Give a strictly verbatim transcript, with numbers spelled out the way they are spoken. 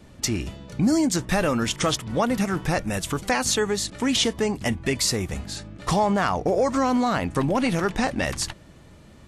T. Millions of pet owners trust one eight hundred pet meds for fast service, free shipping, and big savings. Call now or order online from one eight hundred pet meds.